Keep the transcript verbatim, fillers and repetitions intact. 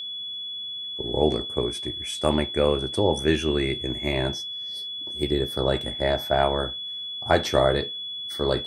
a roller coaster. Your stomach goes. It's all visually enhanced. He did it for like a half hour. I tried it for like